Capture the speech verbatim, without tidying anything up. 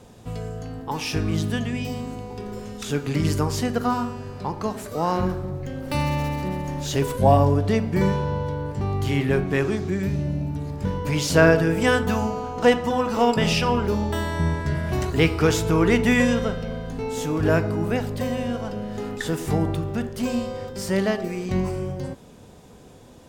en chemise de nuit, se glisse dans ses draps encore froids. C'est froid au début, dit le père Ubu, puis ça devient doux, répond le grand méchant loup. Les costauds, les durs, sous la couverture, se font tout petits, c'est la nuit.